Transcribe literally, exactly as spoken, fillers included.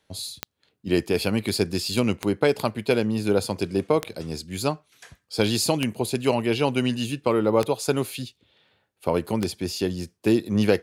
Il a été affirmé que cette décision ne pouvait pas être imputée à la ministre de la Santé de l'époque, Agnès Buzyn, s'agissant d'une procédure engagée en deux mille dix-huit par le laboratoire Sanofi, fabricant des spécialités Nivaquine.